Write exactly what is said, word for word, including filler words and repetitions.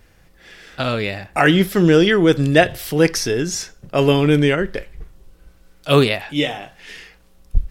Oh, yeah. Are you familiar with Netflix's Alone in the Arctic? Oh, yeah. Yeah.